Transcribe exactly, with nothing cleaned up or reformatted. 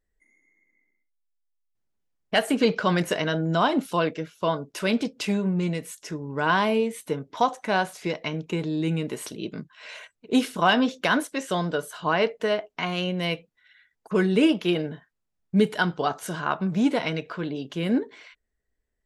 Herzlich willkommen zu einer neuen Folge von zweiundzwanzig Minutes to Rise, dem Podcast für ein gelingendes Leben. Ich freue mich ganz besonders, heute eine Kollegin mit an Bord zu haben, wieder eine Kollegin,